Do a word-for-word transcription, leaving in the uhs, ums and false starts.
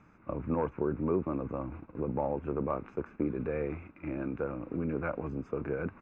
of northward movement of the, the bulge at about six feet a day, and uh, we knew that wasn't so good.